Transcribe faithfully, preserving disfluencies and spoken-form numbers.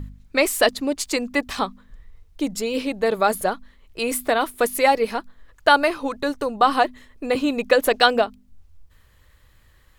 ਮੈਂ ਸੱਚਮੁੱਚ ਚਿੰਤਤ ਹਾਂ ਕੀ ਜੇ ਇਹ ਦਰਵਾਜ਼ਾ ਇਸ ਤਰ੍ਹਾਂ ਫਸਿਆ ਰਿਹਾ ਤਾਂ ਮੈਂ ਹੋਟਲ ਤੋਂ ਬਾਹਰ ਨਹੀਂ ਨਿਕਲ ਸਕਾਂਗਾ।